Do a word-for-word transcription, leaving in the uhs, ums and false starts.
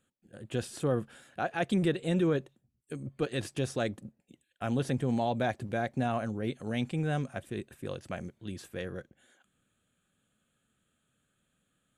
just sort of, I, I can get into it, but it's just like I'm listening to them all back to back now and ra- ranking them. I feel, feel it's my least favorite.